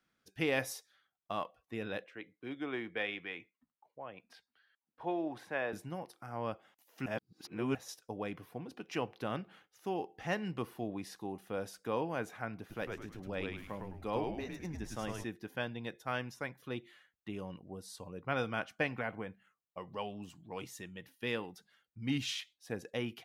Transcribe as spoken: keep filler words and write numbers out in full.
P S Up the electric boogaloo, baby. Quite. Paul says, not our lowest away performance, but job done. Thought pen before we scored first goal as hand deflected away from goal. Bit indecisive defending at times. Thankfully, Dion was solid. Man of the match, Ben Gladwin, a Rolls Royce in midfield. Mish says A K